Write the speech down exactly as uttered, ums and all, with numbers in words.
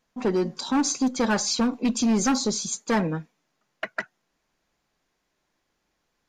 de translittération utilisant ce système.